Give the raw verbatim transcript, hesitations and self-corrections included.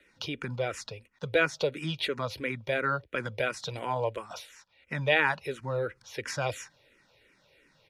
Keep investing. The best of each of us made better by the best in all of us. And that is where success